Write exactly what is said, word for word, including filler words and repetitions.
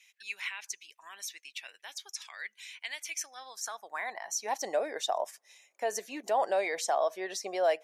you have to be honest with each other. That's what's hard. And that takes a level of self-awareness. You have to know yourself. Because if you don't know yourself, you're just going to be like,